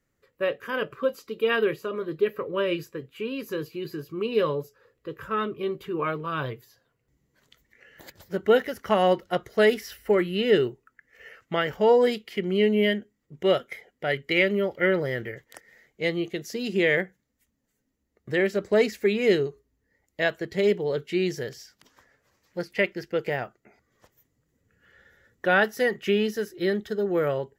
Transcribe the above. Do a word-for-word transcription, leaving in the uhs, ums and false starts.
that kind of puts together some of the different ways that Jesus uses meals to come into our lives. The book is called A Place for You, My Holy Communion Book by Daniel Erlander. And you can see here, there's a place for you at the table of Jesus. Let's check this book out. God sent Jesus into the world